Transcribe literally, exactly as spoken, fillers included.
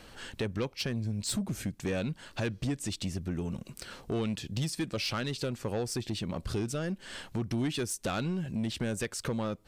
der Blockchain hinzugefügt werden, halbiert sich diese Belohnung. Und dies wird wahrscheinlich dann voraussichtlich im April sein, wodurch es dann nicht mehr sechs Komma